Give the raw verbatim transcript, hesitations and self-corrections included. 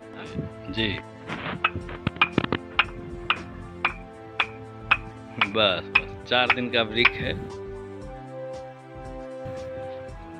जी बस बस चार दिन का ब्रेक है।